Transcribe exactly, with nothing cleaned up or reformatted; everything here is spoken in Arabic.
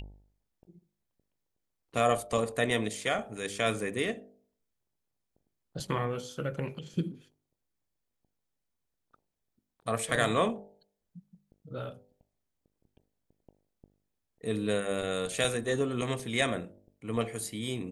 تعرف طائف تانية من الشيعة زي الشيعة الزيدية؟ اسمع بس لكن تعرفش حاجة لا. عنهم؟ لا. ال- الشيعة الزيدية دول اللي هم في اليمن، اللي هم الحوثيين.